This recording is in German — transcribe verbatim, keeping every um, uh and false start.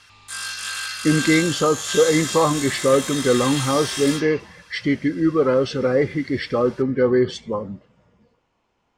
Im Gegensatz zur einfachen Gestaltung der Langhauswände steht die überaus reiche Gestaltung der Westwand.